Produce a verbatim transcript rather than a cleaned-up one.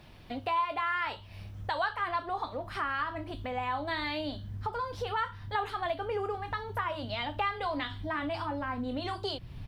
แก้ได้แต่ว่าการรับรู้ของลูกค้ามันผิดไปแล้วไงเขาก็ต้องคิดว่าเราทำอะไรก็ไม่รู้ดูไม่ตั้งใจอย่างเงี้ยแล้วแก้มดูนะร้านในออนไลน์มีไม่รู้กี่